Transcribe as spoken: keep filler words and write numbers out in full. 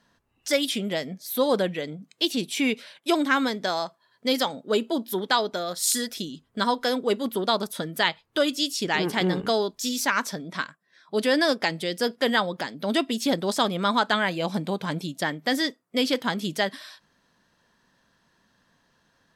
这一群人所有的人一起去用他们的那种微不足道的尸体，然后跟微不足道的存在堆积起来才能够击杀成塔、嗯嗯、我觉得那个感觉这更让我感动。就比起很多少年漫画，当然也有很多团体战，但是那些团体战